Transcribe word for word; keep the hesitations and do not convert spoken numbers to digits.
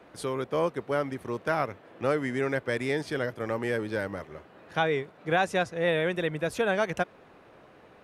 Sobre todo que puedan disfrutar, ¿no? Y vivir una experiencia en la gastronomía de Villa de Merlo. Javi, gracias. Eh, obviamente la invitación acá que está...